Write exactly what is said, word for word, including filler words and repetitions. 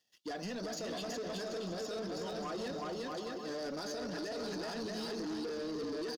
يعني هنا مثلا مثلا مثلا مثلا نوع معين معين مثلا هلاقي ان عندي